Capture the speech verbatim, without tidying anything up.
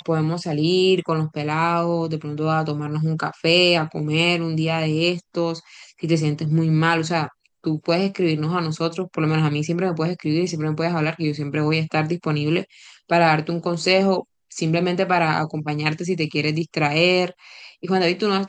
podemos salir con los pelados, de pronto a tomarnos un café, a comer un día de estos, si te sientes muy mal, o sea, tú puedes escribirnos a nosotros, por lo menos a mí siempre me puedes escribir y siempre me puedes hablar, que yo siempre voy a estar disponible para darte un consejo, simplemente para acompañarte si te quieres distraer. Y Juan David, tú no,